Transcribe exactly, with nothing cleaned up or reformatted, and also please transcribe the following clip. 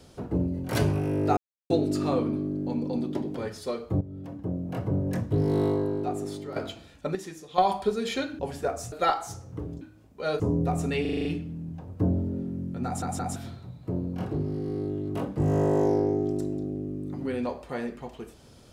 that full tone on, on the double bass, so that's a stretch. And this is the half position. Obviously that's that's uh, that's an E, and that's that's that's. I'm really not playing it properly.